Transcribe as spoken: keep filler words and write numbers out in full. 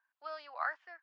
Will you, Arthur?